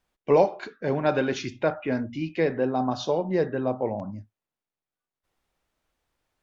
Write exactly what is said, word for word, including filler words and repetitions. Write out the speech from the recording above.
Płock è una delle città più antiche della Masovia e della Polonia.